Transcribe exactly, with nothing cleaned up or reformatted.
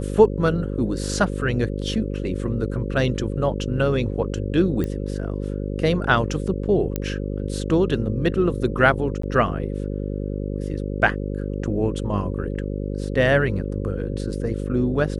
footman, who was suffering acutely from the complaint of not knowing what to do with himself, came out of the porch and stood in the middle of the gravelled drive, with his back towards Margaret, staring at the birds as they flew westward.